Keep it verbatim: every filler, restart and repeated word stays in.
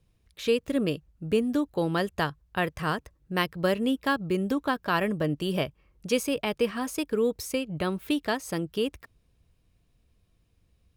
क्षेत्र में बिंदु कोमलता अर्थात मैकबर्नी का बिंदु का कारण बनती है, जिसे ऐतिहासिक रूप से डंफी का संकेत